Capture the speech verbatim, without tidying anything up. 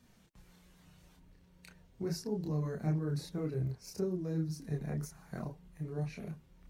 Whistleblower Edward Snowden still lives in exile in Russia.